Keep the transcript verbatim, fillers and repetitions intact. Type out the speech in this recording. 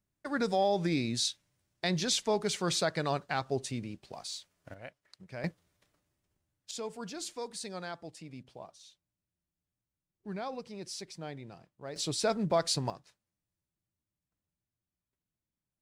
Get rid of all these and just focus for a second on Apple T V Plus. All right. Okay. So if we're just focusing on Apple T V Plus, we're now looking at six ninety-nine, right? So seven bucks a month.